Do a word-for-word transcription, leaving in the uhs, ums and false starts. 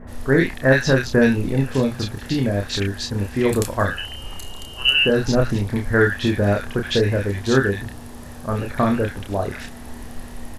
Great as has been the influence of the tea masters in the field of art, it does nothing compared to that which they have exerted on the conduct of life.